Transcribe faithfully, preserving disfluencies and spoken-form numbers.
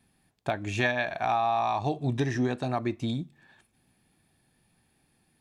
takže ho udržujete nabitý.